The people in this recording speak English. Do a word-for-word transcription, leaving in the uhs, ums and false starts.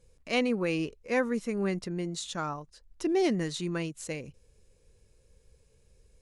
Anyway, everything went to Min's child. To Min, as you might say.